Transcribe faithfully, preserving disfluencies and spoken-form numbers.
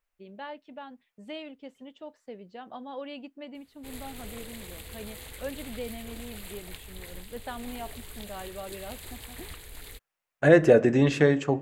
diyeyim. Belki ben Z ülkesini çok seveceğim ama oraya gitmediğim için bundan haberim yok. Hani önce bir denemeliyim diye düşünüyorum. Ve sen bunu yapmışsın galiba biraz. Evet ya dediğin şey çok